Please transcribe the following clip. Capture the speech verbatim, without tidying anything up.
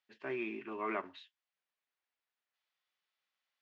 Está ahí, luego hablamos.